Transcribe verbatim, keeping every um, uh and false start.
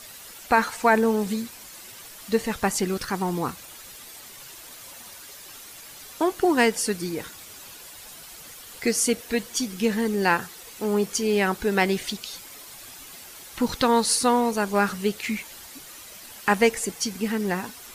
parfois l'envie de faire passer l'autre avant moi. On pourrait se dire que ces petites graines-là ont été un peu maléfiques. Pourtant, sans avoir vécu avec ces petites graines-là,